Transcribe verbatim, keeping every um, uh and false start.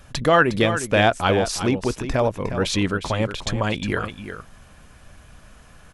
To guard against that, I will sleep with the telephone receiver clamped to my ear.